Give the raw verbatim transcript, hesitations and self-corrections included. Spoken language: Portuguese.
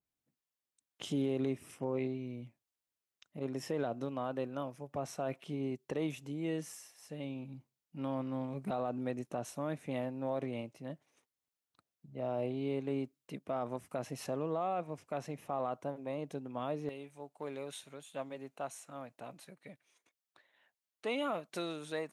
que ele foi, ele, sei lá, do nada, ele, não, vou passar aqui três dias sem, no, num lugar lá de meditação, enfim, é no Oriente, né? E aí ele, tipo, ah, vou ficar sem celular, vou ficar sem falar também e tudo mais, e aí vou colher os frutos da meditação e tal, não sei o quê. Tem, a- tu,